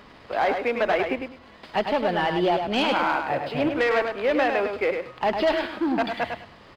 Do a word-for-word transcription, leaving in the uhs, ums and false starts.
Ice cream बनाई थी। अच्छा बना लिया आपने? हाँ, तीन फ्लेवर किए मैंने उसके। अच्छा